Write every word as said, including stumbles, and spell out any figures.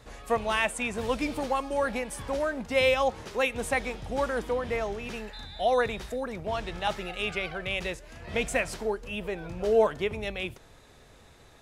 from last season, looking for one more against Thorndale late in the second quarter. Thorndale leading already forty-one to nothing, and A J Hernandez makes that score even more, giving them a